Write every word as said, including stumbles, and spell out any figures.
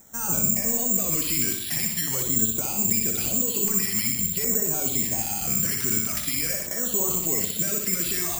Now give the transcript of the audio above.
Adem en landbouwmachines. Heeft u een machine staan, biedt het handelsonderneming J W Huizinga aan. Wij kunnen taxeren en zorgen voor een snelle financiële